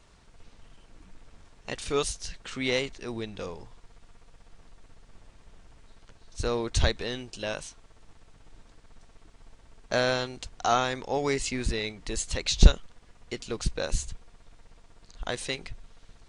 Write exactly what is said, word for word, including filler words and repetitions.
At first, create a window. So type in glass. And I'm always using this texture. It looks best, I think.